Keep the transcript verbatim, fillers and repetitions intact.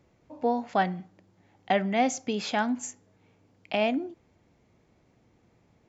Poh Fun, Ernest P. Shanks, and